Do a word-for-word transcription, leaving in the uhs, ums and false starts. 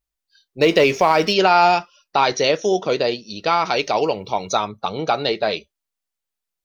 你哋快啲啦，大姐夫佢哋而家喺九龍塘站等緊你哋。